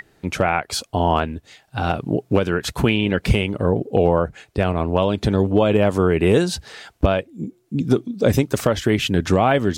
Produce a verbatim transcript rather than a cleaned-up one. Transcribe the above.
tracks on uh, w- whether it's Queen or King or or down on Wellington or whatever it is. But the, I think the frustration of drivers